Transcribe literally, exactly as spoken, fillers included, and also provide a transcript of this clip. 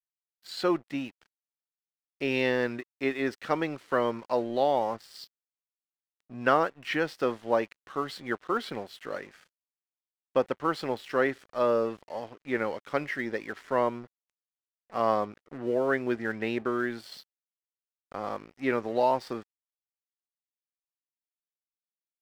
so deep, and it is coming from a loss, not just of like person your personal strife, but the personal strife of, you know, a country that you're from, um, warring with your neighbors, um, you know, the loss of